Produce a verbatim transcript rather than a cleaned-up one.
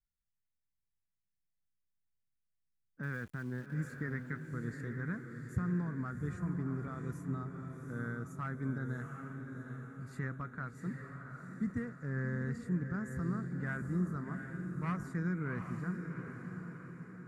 Evet, hani hiç gerek yok böyle şeylere. Sen normal beş on bin lira arasına e, sahibinden ne şeye bakarsın. Bir de e, şimdi ben sana geldiğin zaman bazı şeyler öğreteceğim.